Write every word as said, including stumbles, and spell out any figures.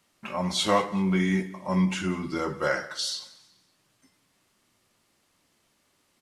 uncertainly onto their backs.